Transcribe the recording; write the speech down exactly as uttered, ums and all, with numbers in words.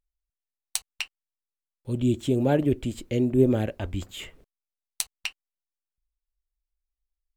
Odiechieng' mar jotich en dwe mar abich.